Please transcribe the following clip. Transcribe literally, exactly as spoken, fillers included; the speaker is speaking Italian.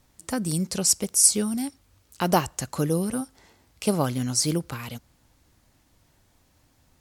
di introspezione adatta a coloro che vogliono sviluppare